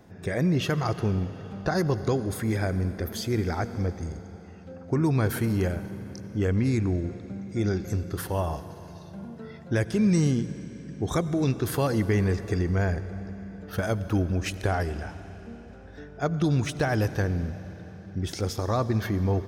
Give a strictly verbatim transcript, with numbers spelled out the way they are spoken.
كأني شمعة تعب الضوء فيها من تفسير العتمة، كل ما في يميل إلى الانطفاء، لكني أخبئ انطفائي بين الكلمات فأبدو مشتعلة، أبدو مشتعلة مثل سراب في موقع